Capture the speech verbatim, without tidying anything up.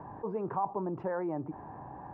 Complementary and